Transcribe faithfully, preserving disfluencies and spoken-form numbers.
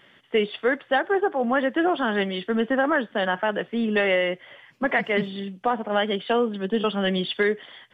ses cheveux. Puis c'est un peu ça pour moi. J'ai toujours changé mes cheveux, mais c'est vraiment juste une affaire de fille, là. Moi, quand que je passe à travers quelque chose, je veux toujours changer mes cheveux.